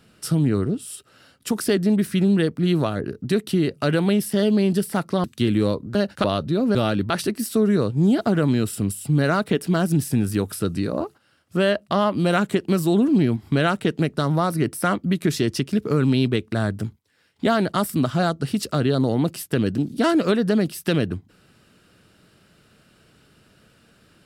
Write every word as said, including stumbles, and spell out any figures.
tanıyoruz. Çok sevdiğim bir film repliği var. Diyor ki aramayı sevmeyince saklanıp geliyor ve diyor ve galiba baştaki soruyor. Niye aramıyorsunuz? Merak etmez misiniz yoksa diyor. Ve aa merak etmez olur muyum? Merak etmekten vazgeçsem bir köşeye çekilip ölmeyi beklerdim. Yani aslında hayatta hiç arayan olmak istemedim. Yani öyle demek istemedim.